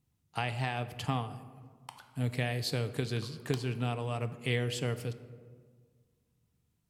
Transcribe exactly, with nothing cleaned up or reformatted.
I have time. Okay, so because there's because there's not a lot of air surface.